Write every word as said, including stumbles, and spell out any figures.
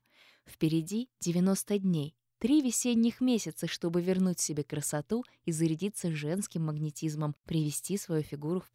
Впереди девяносто дней, три весенних месяца, чтобы вернуть себе красоту и зарядиться женским магнетизмом, привести свою фигуру в